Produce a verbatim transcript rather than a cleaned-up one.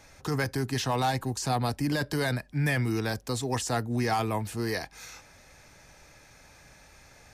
Követők és a lájkok számát illetően nem ő lett az ország új államfője.